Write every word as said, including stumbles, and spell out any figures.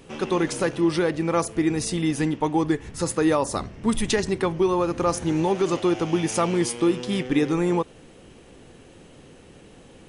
который, кстати, уже один раз переносили из-за непогоды, состоялся. Пусть участников было в этот раз немного, зато это были самые стойкие и преданные ему.